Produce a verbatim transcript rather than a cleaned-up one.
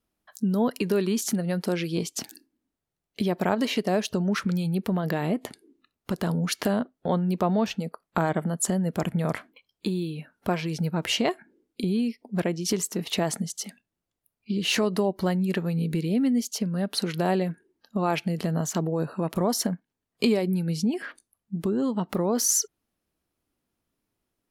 Но и доля истины в нем тоже есть. Я правда считаю, что муж мне не помогает, потому что он не помощник, а равноценный партнер. И по жизни вообще, и в родительстве в частности. Еще до планирования беременности мы обсуждали важные для нас обоих вопросы. И одним из них был вопрос